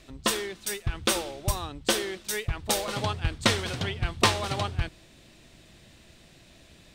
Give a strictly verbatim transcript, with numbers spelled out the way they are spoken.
One, two, three, and four. One, two, three, and four, and a one, and two, and a three, and four, and a one, and